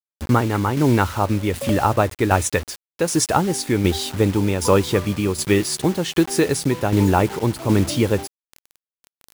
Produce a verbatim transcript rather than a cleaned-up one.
Meiner Meinung nach haben wir viel Arbeit geleistet. Das ist alles für mich. Wenn du mehr solcher Videos willst, unterstütze es mit deinem Like und kommentiere.